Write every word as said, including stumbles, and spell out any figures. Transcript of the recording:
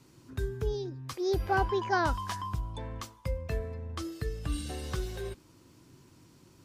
P. P for peacock.